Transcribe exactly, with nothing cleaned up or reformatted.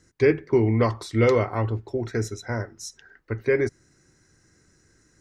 Deadpool knocks Loa out of Cortez's hands, but then is